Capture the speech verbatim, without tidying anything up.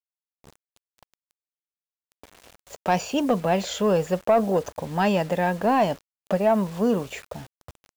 Спасибо большое за погодку, моя дорогая, прям выручка.